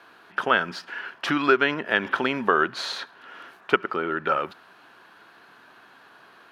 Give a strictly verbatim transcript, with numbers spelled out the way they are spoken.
cleansed. Two living and clean birds, typically they're doves,